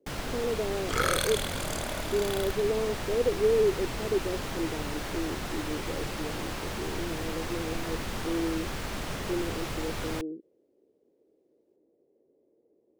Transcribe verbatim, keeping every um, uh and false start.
Canada, it's, you know, it's a long story, but really it probably does come down to T V shows, to be honest with you. You know, there's no live stream, do my intuition.